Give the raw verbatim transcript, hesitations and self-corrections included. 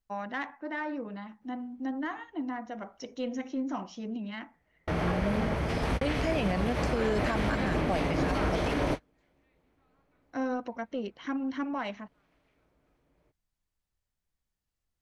อ๋อได้ก็ได้อยู่นะนานนานๆนานๆจะแบบจะกินสักชิ้นสองชิ้นอย่างเงี้ยเฮ้ยถ้าอย่างนั้นก็คือทำอาหารบ่อยไหมคะปกติเออปกติทำทำบ่อยค่ะ